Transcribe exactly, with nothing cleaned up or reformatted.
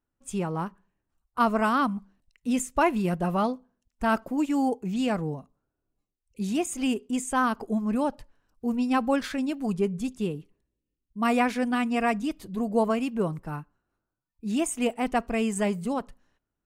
тела, Авраам исповедовал такую веру: если Исаак умрет, у меня больше не будет детей. Моя жена не родит другого ребенка. Если это произойдет,